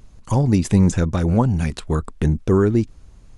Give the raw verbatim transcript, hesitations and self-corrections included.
All these things have by one night's work been thoroughly